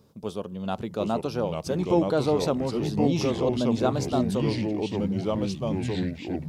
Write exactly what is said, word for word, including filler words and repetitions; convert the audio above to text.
Upozorňujem napríklad na to, že o ceny poukazov sa môžu znížiť odmeny zamestnancov,